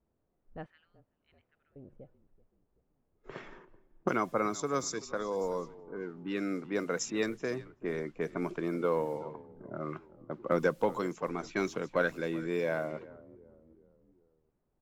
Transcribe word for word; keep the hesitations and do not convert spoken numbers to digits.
la salud en esta provincia? Bueno, para nosotros es algo eh, bien, bien reciente, que, que estamos teniendo uh, de a poco información sobre cuál es la idea